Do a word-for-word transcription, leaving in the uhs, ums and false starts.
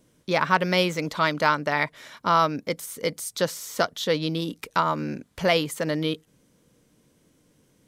Yeah, had amazing time down there. Um, it's it's just such a unique um, place and a ne-